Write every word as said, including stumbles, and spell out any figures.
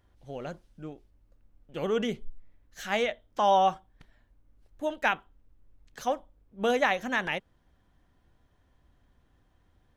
โหแล้วดูโจดูดิใครต่อพ่วงกับเขาเบอร์ใหญ่ขนาดไหน